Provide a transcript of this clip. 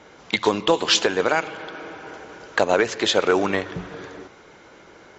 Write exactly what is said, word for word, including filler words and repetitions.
y con todos celebrar cada vez que se reúne